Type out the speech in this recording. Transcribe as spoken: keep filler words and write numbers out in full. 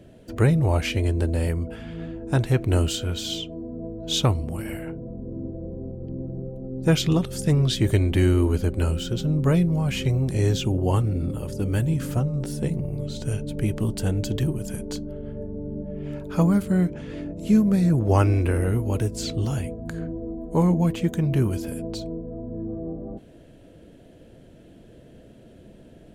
brainwashing in the name, and hypnosis somewhere. There's a lot of things you can do with hypnosis, and brainwashing is one of the many fun things that people tend to do with it. However, you may wonder what it's like, or what you can do with it.